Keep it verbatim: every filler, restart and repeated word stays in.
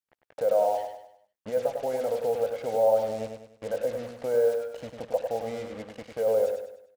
která je zapojena do toho zlepšování, že neexistuje přístup takový, že by přišel, jak